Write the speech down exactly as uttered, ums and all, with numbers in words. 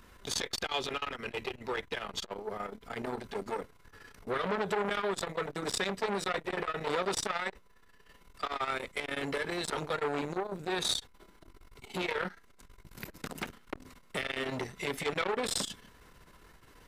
the six thousand on them and they didn't break down, so uh, I know that they're good. What I'm going to do now is I'm going to do the same thing as I did on the other side, uh, and that is I'm going to remove this here, and if you notice,